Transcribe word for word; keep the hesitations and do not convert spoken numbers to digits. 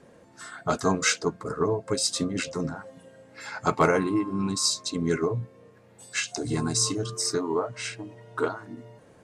О том, что пропасть между нами, о параллельности миров, что я на сердце вашем камень,